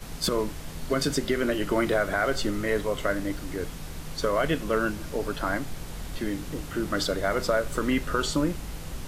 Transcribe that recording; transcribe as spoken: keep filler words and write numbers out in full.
So once it's a given that you're going to have habits, you may as well try to make them good. So I did learn over time to improve my study habits. I, for me personally,